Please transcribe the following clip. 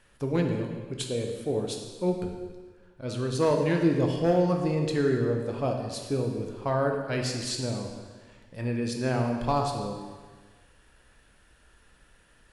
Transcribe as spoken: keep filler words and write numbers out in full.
The window, which they had forced, opened. As a result, nearly the whole of the interior of the hut is filled with hard, icy snow, and it is now impossible